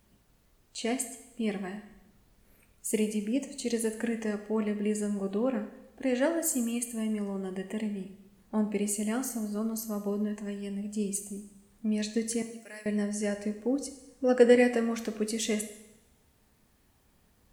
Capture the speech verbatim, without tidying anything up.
Часть первая. Среди битв через открытое поле близ Ангудора проезжало семейство Эмилона де Терви. Он переселялся в зону, свободную от военных действий. Между тем, неправильно взятый путь, благодаря тому, что путешествие